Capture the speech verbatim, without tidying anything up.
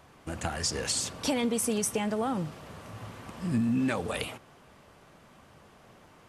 monetize this. Can N B C U stand alone? No way.